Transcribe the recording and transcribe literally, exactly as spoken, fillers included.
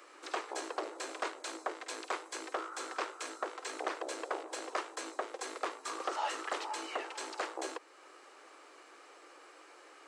Folgt mir.